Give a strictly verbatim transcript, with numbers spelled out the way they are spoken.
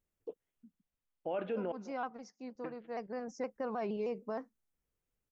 और जो तो मुझे नॉर्मल, आप इसकी थोड़ी फ्रेग्रेंस चेक करवाइए एक बार।